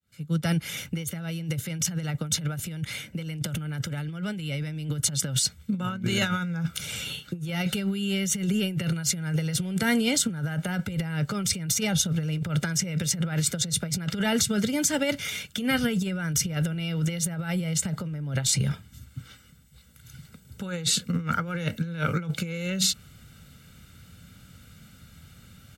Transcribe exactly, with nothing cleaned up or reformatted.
Executan des de Avall en defensa de la conservació de l'entorn natural. Molt bon dia i benvinguts als dos. Bon dia, Amanda. Ja que avui és el Dia Internacional de les Muntanyes, una data per a conscienciar sobre la importància de preservar estos espais naturals, voldrien saber quina rellevància doneu des de Avall a esta commemoració. Pues, a veure, lo que és